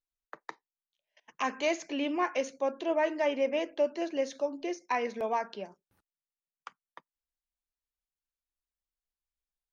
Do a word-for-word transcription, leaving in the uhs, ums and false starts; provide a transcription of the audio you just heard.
Aquest clima es pot trobar en gairebé totes les conques a Eslovàquia.